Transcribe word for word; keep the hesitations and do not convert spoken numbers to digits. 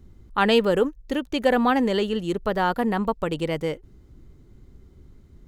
அனைவரும் திருப்திகரமான நிலையில் இருப்பதாக நம்பப்படுகிறது.